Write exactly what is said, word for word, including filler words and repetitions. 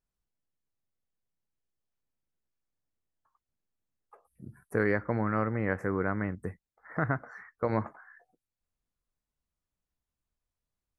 Te veías como una hormiga, seguramente. Como,